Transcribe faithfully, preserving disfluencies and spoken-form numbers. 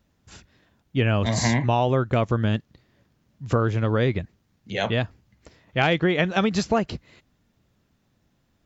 you know, mm-hmm. smaller government version of Reagan. Yep. Yeah. Yeah, I agree. And I mean, just like,